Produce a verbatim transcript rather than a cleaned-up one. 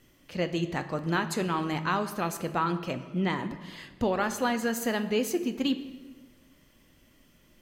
Kredita kod nacionalne australske banke N A B porasla je za sedamdeset tri